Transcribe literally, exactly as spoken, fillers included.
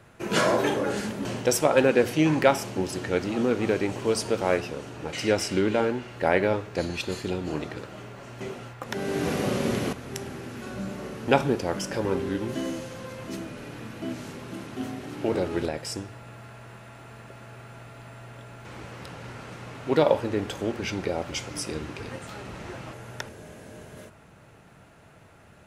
Das war einer der vielen Gastmusiker, die immer wieder den Kurs bereichern. Matthias Löhlein, Geiger der Münchner Philharmoniker. Nachmittags kann man üben oder relaxen oder auch in den tropischen Gärten spazieren gehen.